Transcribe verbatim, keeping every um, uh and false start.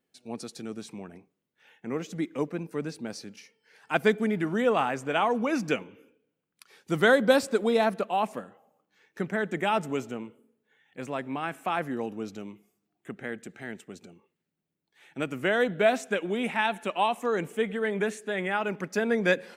wants us to know this morning. In order to be open for this message, I think we need to realize that our wisdom, the very best that we have to offer, compared to God's wisdom, is like my five-year-old wisdom compared to parents' wisdom. And that the very best that we have to offer in figuring this thing out and pretending that